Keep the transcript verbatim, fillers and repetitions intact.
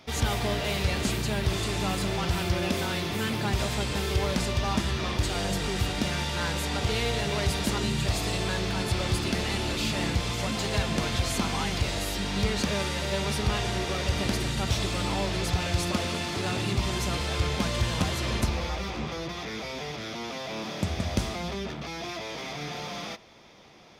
It's now called Aliens, returned in two thousand one hundred nine. Mankind offered them the works of Bach and Mozart as proof of their advance, but the alien race was uninterested in mankind's boasting an endless share of what to them were just some ideas. Years earlier, there was a man who wrote a text that touched upon all these matters lightly, without him himself ever quite realizing it.